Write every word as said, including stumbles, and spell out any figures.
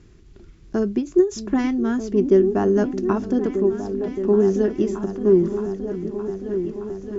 A business plan must be developed after the proposal is approved.